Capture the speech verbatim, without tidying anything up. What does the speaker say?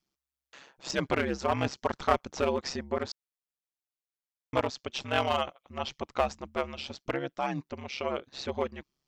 Всім привіт, з вами Спортхаб і це Олексій Борис. Ми розпочнемо наш подкаст, напевно, що з привітань, тому що сьогодні